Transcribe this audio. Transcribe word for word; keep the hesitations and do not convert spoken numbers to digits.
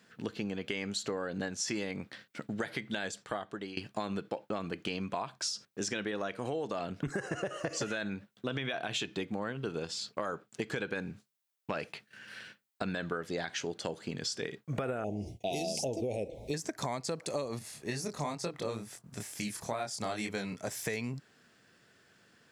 looking in a game store and then seeing recognized property on the on the game box is going to be like, oh, hold on. So then let me, I should dig more into this. Or it could have been like a member of the actual Tolkien estate. But um, is oh, the, go ahead. Is the concept of is the concept of the thief class not even a thing?